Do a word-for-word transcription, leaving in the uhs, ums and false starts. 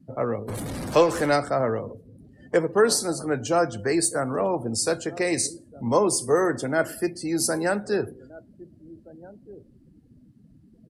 If a person is going to judge based on Rov, in such a case, most birds are not fit to use on Yantiv.